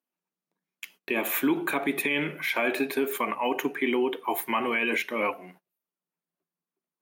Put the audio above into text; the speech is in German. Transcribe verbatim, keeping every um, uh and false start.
Der Flugkapitän schaltete von Autopilot auf manuelle Steuerung.